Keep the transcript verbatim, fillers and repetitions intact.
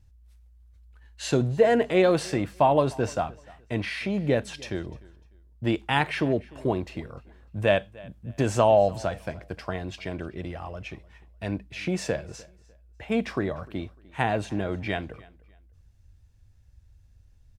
So then A O C follows this up, and she gets to the actual point here that dissolves, I think, the transgender ideology. And she says, patriarchy has no gender.